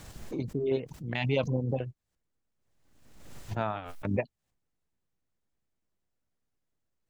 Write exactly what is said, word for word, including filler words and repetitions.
इसलिए मैं भी अपने अंदर, हाँ ग-